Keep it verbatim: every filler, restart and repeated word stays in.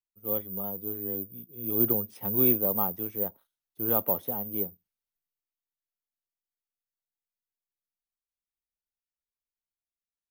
说什么就是有一种潜规则嘛，就是就是要保持安静。